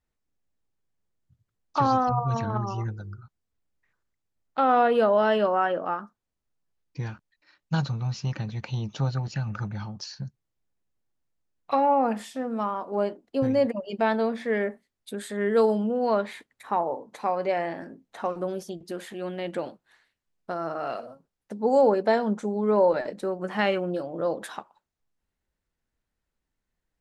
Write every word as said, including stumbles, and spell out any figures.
就是听过蒋雯基的那个。呃，有啊有啊有啊。对啊，那种东西感觉可以做肉酱，特别好吃。哦，是吗？我用那对，种一般都是就是肉末是炒炒点炒东西，就是用那种呃，不过我一般用猪肉，哎，就不太用牛肉炒。